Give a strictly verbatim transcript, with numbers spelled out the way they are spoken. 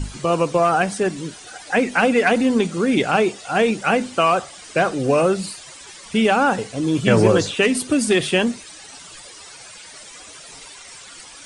blah, blah, blah. I said, I, I, I didn't agree. I, I, I thought that was P I. I mean, he's yeah, in a chase position.